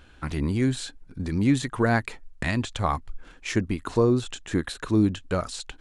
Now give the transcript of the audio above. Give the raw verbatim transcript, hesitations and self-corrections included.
Not in use, the music rack and top should be closed to exclude dust.